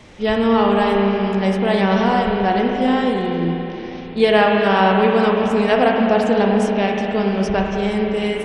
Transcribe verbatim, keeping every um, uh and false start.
Piano ahora en la Escuela Yamaha en Valencia y, y era una muy buena oportunidad para compartir la música aquí con los pacientes.